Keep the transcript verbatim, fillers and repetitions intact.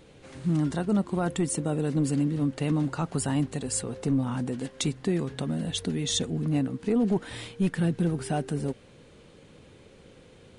Dragana Kovačević se bavila jednom zanimljivom temom kako zainteresovati mlade da čitaju, o tome nešto više u njenom prilogu i kraj prvog sata za